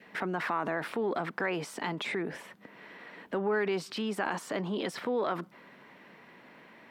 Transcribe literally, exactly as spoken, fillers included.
from the Father, full of grace and truth. The Word is Jesus, and he is full of